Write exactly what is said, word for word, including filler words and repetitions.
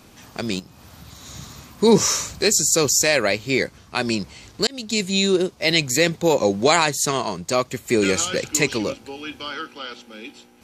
I mean, whew, this is so sad right here. I mean, let me give you an example of what I saw on Doctor Phil yesterday. Take a look. She was bullied by her classmates.